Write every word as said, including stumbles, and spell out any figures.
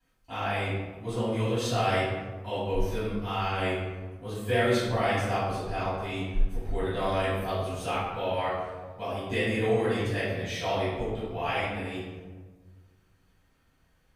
I was on the other side of both of them. I was very surprised that was a penalty for Portadown. I felt it was Zach Barr. Well, he did. He'd already taken a shot. He poked it wide, and he